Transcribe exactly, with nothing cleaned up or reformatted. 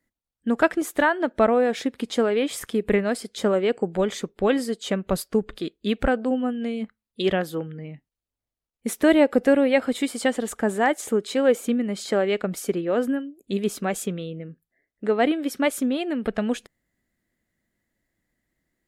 Но, как ни странно, порой ошибки человеческие приносят человеку больше пользы, чем поступки и продуманные, и разумные. История, которую я хочу сейчас рассказать, случилась именно с человеком серьезным и весьма семейным. Говорим весьма семейным, потому что